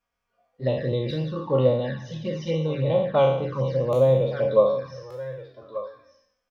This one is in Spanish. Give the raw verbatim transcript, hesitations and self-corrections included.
La televisión surcoreana sigue siendo en gran parte conservadora de los tatuajes.